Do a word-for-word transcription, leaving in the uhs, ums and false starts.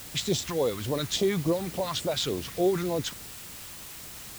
This destroyer was one of two Grom-class vessels ordered on